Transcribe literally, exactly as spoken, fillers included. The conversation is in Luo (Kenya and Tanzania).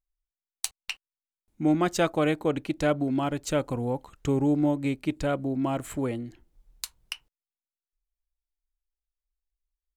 Muma chakore kod kitabu mar chakruok to rumo gi kitabu mar fweny.